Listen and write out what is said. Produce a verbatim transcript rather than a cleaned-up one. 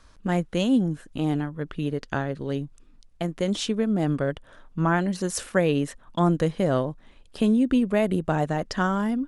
"My things," Anna repeated idly. And then she remembered Marner's phrase on the hill, "Can you be ready by that time?"